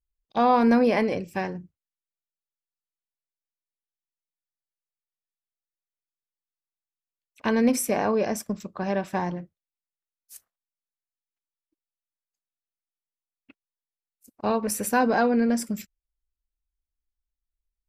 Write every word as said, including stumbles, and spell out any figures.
اه، ناوية انقل فعلا. انا نفسي قوي اسكن في القاهرة فعلا. اه، بس صعب قوي ان انا اسكن في.